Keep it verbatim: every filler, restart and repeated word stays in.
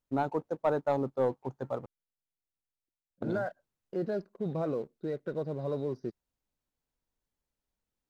না করতে পারে তাহলে তো করতে পারবে না। না, এটা খুব ভালো, তুই একটা কথা ভালো বলছিস।